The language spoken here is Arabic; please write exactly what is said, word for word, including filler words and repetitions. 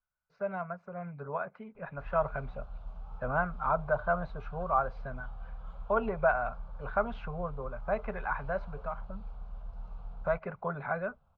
السنة مثلا دلوقتي احنا في شهر خمسة، تمام، عدى خمس شهور على السنة. قول لي بقى الخمس شهور دول، فاكر الأحداث بتاعهم؟ فاكر كل حاجة؟